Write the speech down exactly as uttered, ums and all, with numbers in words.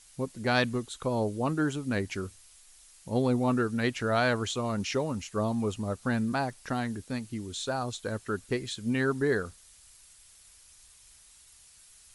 what the guidebooks call wonders of nature. The only wonder of nature I ever saw in Schoenstrom was my friend Mac trying to think he was soused after a case of near beer.